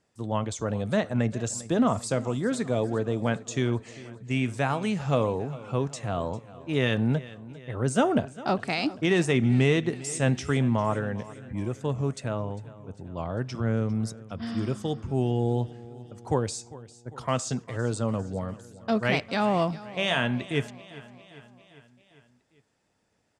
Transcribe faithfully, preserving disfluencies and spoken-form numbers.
the longest running event. And they did a spin-off several years ago where they went to the Valley Ho Hotel in Arizona. Okay. It is a mid-century modern, beautiful hotel with large rooms, a beautiful pool, of course, the constant Arizona warmth. Okay. Right? Oh. And if